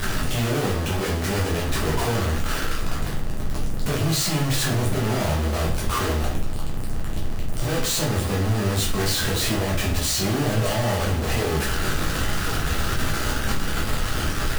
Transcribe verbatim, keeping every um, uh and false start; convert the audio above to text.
He rolled away driven into a corner. But he seemed to have been wrong about the crew. That some of them were as brisk as he wanted to see, and all had behaved.